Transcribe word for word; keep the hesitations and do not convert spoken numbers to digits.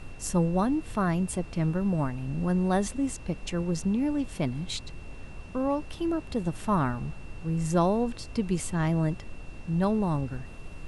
So one fine September morning, when Leslie's picture was nearly finished, Earl came up to the farm, resolved to be silent no longer.